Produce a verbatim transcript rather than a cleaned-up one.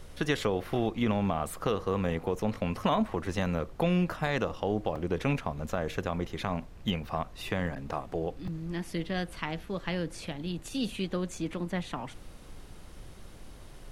世界首富伊隆马斯克和美国总统特朗普之间的公开的毫无保留的争吵呢，在社交媒体上引发轩然大波。嗯，那随着财富还有权力继续都集中在少数